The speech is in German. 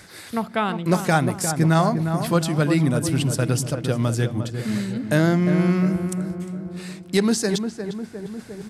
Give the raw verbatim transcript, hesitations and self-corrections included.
Noch gar nichts. Noch gar nichts, genau. genau. Ich wollte genau. überlegen in der Zwischenzeit, das klappt ja immer sehr gut. Mhm. Ähm, ihr müsst ja...